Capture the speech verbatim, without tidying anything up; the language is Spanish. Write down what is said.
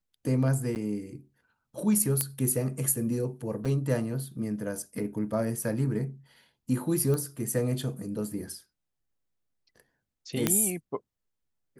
temas de juicios que se han extendido por veinte años mientras el culpable está libre y juicios que se han hecho en dos días. Sí, Es,